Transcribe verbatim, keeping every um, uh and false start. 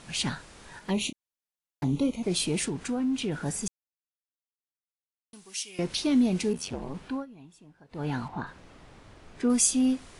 上，而是反对他的学术专制和思想，并不是片面追求多元性和多样化。朱熹